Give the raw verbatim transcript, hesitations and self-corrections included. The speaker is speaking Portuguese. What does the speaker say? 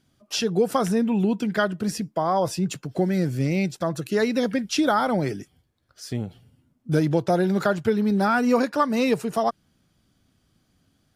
chegou fazendo luta em card principal, assim, tipo, como evento e tal, não sei o que, e aí de repente tiraram ele. Sim. Daí botaram ele no card preliminar e eu reclamei, eu fui falar